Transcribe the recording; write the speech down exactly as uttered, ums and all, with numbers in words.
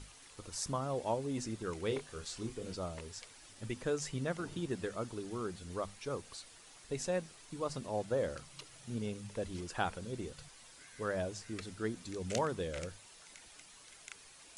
with a smile always either awake or asleep in his eyes, and because he never heeded their ugly words and rough jokes, they said he wasn't all there, meaning that he was half an idiot, whereas he was a great deal more there